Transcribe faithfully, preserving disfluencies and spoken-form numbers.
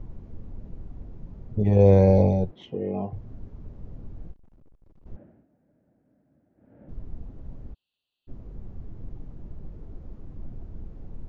Yeah, true.